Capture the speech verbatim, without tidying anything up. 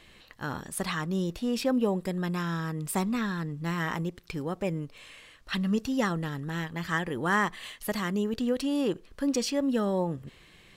สถานีที่เชื่อมโยงกันมานานแสนนานนะคะอันนี้ถือว่าเป็นพันธมิตรที่ยาวนานมากนะคะหรือว่าสถานีวิทยุที่เพิ่งจะเชื่อมโยง